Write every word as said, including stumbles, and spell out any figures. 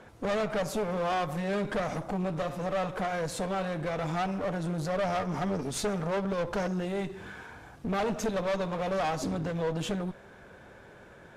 wararkaasi wuxuu afhayeenka xukuumadda federaalka ee Soomaaliya gaar ahaan ra'iisul wasaaraha Maxamed Xuseen Rooble oo ka hadlayay maalintii labaad ee magaalada caasimadda Muqdisho